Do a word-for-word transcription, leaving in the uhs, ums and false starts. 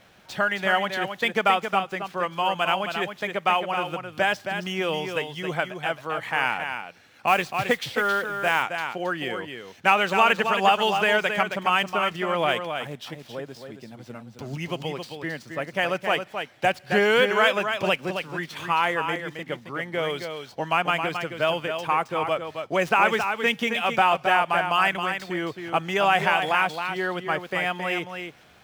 Turning there, I want you to think about something for a moment. I want you to think about one of the best meals that you have ever had. I just picture that for you. Now, there's a lot of different levels there that come to mind. Some of you are like, I had Chick-fil-A this weekend. That was an unbelievable experience. It's like, okay, let's like, that's good, right? But like, let's reach higher. Maybe you think of Gringos, or my mind goes to Velvet Taco. But as I was thinking about that, my mind went to a meal I had last year with my family.